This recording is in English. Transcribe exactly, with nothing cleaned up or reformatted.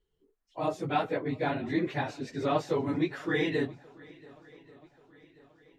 Also about that we got in Dreamcast is because also when we created